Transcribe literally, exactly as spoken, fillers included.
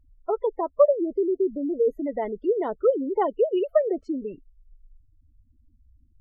ఒక తప్పుడు utility bill వేసిన దానికి నాకు ఇందాకే రీఫండ్ వచ్చింది.